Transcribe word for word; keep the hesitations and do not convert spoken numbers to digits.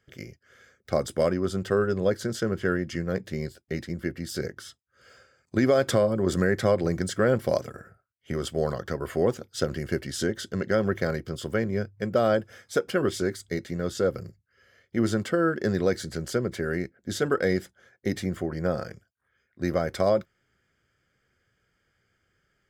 Todd's body was interred in the Lexington Cemetery June nineteenth, eighteen fifty-six. Levi Todd was Mary Todd Lincoln's grandfather. He was born October fourth, seventeen fifty-six, in Montgomery County, Pennsylvania, and died September sixth, eighteen oh seven. He was interred in the Lexington Cemetery December eighth, eighteen forty-nine. Levi Todd